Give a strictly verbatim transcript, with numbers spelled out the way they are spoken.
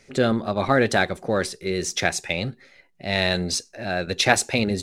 symptom of a heart attack, of course, is chest pain. And uh, the chest pain is